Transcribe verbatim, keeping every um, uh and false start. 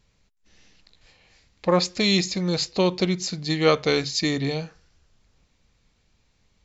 простые истины сто тридцать девятая серия